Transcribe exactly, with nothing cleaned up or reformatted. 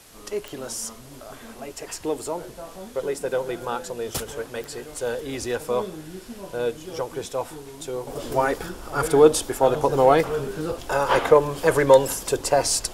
ridiculous uh, latex gloves on, but at least they don't leave marks on the instrument, so it makes it uh, easier for uh, Jean-Christophe to wipe afterwards before they put them away. Uh, I come every month to test